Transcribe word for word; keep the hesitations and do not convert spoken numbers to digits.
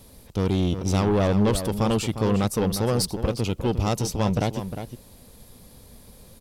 ktorý zaujal množstvo fanúšikov na celom Slovensku, pretože klub há cé Slovan Bratislava